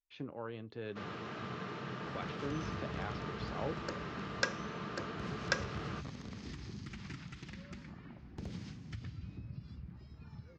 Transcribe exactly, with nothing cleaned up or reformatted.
action-oriented questions to ask yourself.